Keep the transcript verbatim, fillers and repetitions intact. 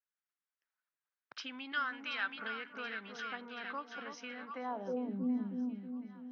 Tximino Handia proiektuaren Espainiako presidentea da.